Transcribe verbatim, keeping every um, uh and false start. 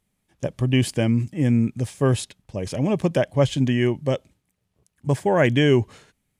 that produced them in the first place? I want to put that question to you, but before I do,